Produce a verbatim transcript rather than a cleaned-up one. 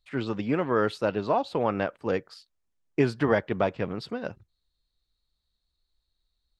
Masters of the Universe, that is also on Netflix, is directed by Kevin Smith.